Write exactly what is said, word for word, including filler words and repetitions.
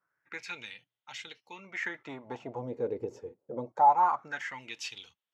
পেছনে আসলে কোন বিষয়টি বেশি ভূমিকা রেখেছে এবং কারা আপনার সঙ্গে ছিল?